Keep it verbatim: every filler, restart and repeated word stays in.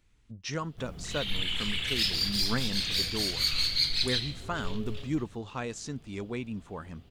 jumped up suddenly from the table and ran to the door, where he found the beautiful Hyacinthia waiting for him.